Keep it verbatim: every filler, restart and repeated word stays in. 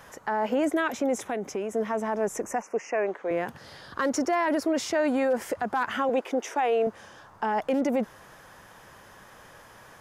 Uh, he is now actually in his twenties and has had a successful showing career. And today I just want to show you about how we can train uh, individuals